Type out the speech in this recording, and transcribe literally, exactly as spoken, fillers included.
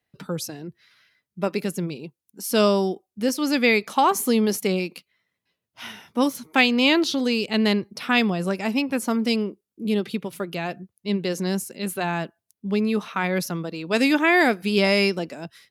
person, but because of me. So this was a very costly mistake, both financially and then time-wise. Like, I think that's something, you know, people forget in business is that when you hire somebody, whether you hire a V A, like a